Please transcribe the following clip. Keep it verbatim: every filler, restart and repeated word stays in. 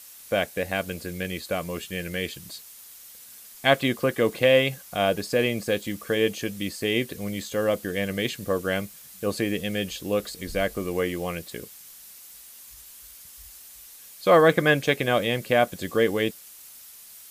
effect that happens in many stop-motion animations. After you click OK, uh, the settings that you've created should be saved, and when you start up your animation program, you'll see the image looks exactly the way you want it to. So I recommend checking out AMCAP. It's a great way